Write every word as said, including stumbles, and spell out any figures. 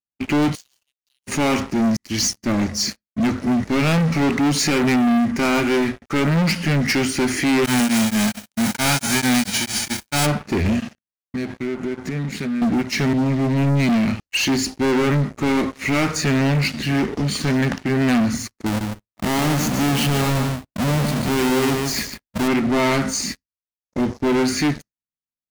toți foarte întristați. Ne cumpărăm produse alimentare că nu știm ce o să fie în caz de necesitate. Ne pregătim să ne ducem în România și sperăm că frații noștri o să ne primească. Azi deja mulți băieți, bărbați au părăsit